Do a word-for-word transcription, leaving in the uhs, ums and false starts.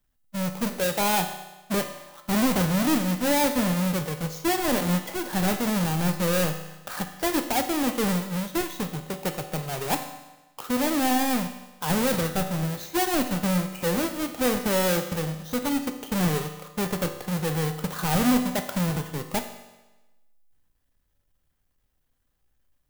어, 곧 내가 내, 아니 나 미리 이겨야지 했는데 내가 수영을 엄청 잘하지는 않아서 갑자기 빠지면 좀 무서울 수도 있을 것 같단 말이야. 그러면 아예 내가 그냥 수영을 지금 배운 상태에서 그런 수상시키는 웨이크보드 같은 거를 그 다음에 시작하는 게 좋을까?